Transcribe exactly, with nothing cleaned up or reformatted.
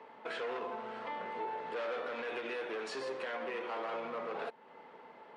शोर उजागर करने के लिए एनसीसी कैंप भी हाल हाल में